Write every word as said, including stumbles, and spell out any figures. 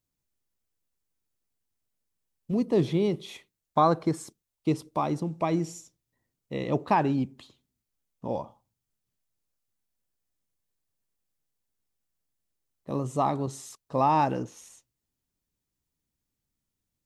Muita gente fala que esse, que esse país é um país, é, é o Caribe. Ó, aquelas águas claras.